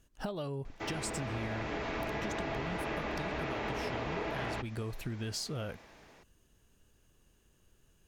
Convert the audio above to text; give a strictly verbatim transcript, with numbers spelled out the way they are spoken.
Hello, Justin here. Just a brief update about the show as we go through this uh,